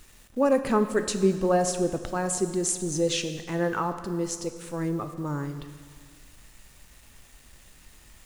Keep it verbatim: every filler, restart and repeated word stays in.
What a comfort to be blessed with a placid disposition and an optimistic frame of mind.